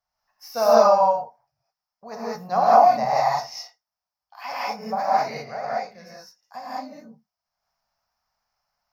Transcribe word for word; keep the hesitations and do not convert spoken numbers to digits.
So, with, with knowing that, I invited, right? Because I knew